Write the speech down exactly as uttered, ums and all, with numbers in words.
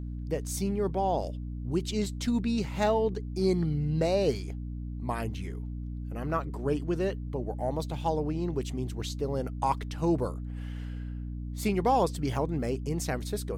that Senior Ball, which is to be held in May, mind you, and I'm not great with it, but we're almost to Halloween, which means we're still in October. Senior Ball is to be held in May in San Francisco.